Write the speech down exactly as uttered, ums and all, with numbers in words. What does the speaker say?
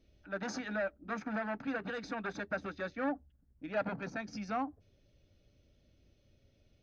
la, la, lorsque nous avons pris la direction de cette association, il y a à peu près cinq six ans,